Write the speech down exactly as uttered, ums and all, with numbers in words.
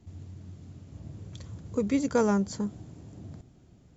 убить голландца